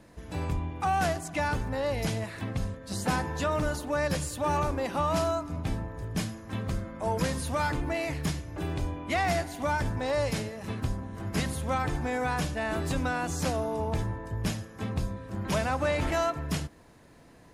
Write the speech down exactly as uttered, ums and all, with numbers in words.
Oh, it's got me, just like Jonas, well, it swallowed me whole. Oh, it's rocked me, yeah, it's rocked me. It's rocked me right down to my soul. When I wake up